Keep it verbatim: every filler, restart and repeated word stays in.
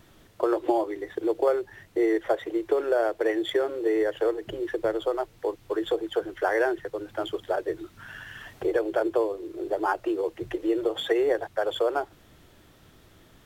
con los móviles, lo cual eh, facilitó la aprehensión de alrededor de quince personas por, por esos hechos en flagrancia cuando están sustrayendo. Era un tanto llamativo que, que viéndose a las personas